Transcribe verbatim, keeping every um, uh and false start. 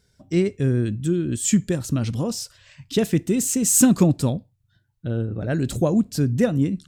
et euh, de Super Smash Bros, qui a fêté ses cinquante ans, euh, voilà, le trois août dernier.